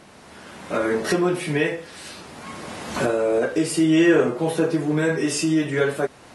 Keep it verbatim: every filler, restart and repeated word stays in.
euh, une très bonne fumée. Euh, essayez, euh, constatez vous-même, essayez du alpha.